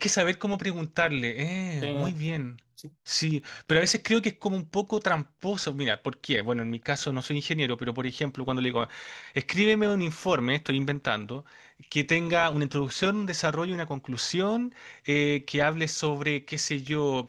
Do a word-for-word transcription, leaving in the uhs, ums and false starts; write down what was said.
que saber cómo preguntarle. Eh, muy Sí, bien. sí. Sí, pero a veces creo que es como un poco tramposo. Mira, ¿por qué? Bueno, en mi caso no soy ingeniero, pero por ejemplo, cuando le digo, escríbeme un informe, estoy inventando, que tenga una introducción, un desarrollo y una conclusión, eh, que hable sobre, qué sé yo,